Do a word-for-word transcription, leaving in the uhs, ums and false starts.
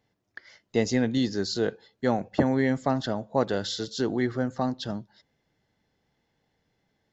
典型的例子是用偏微分方程或者实质微分方程